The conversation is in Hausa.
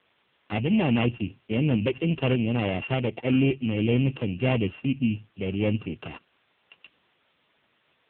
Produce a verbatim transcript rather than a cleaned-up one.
Abin mamaki, wannan baƙin karen yana wasa da ƙwallo mai launukan ja da siɗi da ruwan toka.